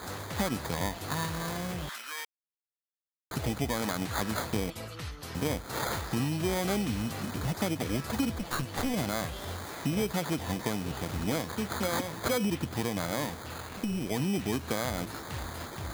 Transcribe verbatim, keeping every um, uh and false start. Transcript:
스타일이죠. 아. 공포감을 많이 가지시게 되는데, 문제는 헷갈리가 어떻게 이렇게 급하게 하나, 이게 사실 관건이거든요. 그렇죠. 갑자기 이렇게 돌아나요. 이 원인이 뭘까?